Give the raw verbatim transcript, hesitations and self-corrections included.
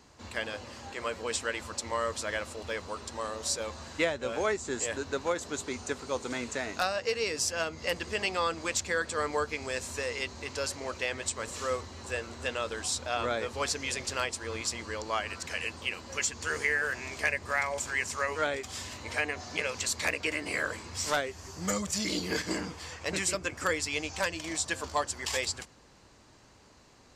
kind of get my voice ready for tomorrow because I got a full day of work tomorrow. So yeah, the uh, voice is yeah. the, the voice must be difficult to maintain. Uh, it is, um, and depending on which character I'm working with, it, it does more damage to my throat than than others. Um, right. The voice I'm using tonight's real easy, real light. It's kind of, you know, push it through here and kind of growl through your throat. Right. And kind of, you know, just kind of get in here. Right. Moti and do something crazy, and you kind of use different parts of your face.